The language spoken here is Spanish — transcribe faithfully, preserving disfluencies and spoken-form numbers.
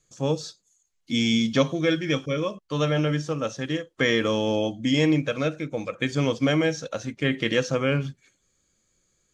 Us. Y yo jugué el videojuego, todavía no he visto la serie, pero vi en internet que compartiste unos memes, así que quería saber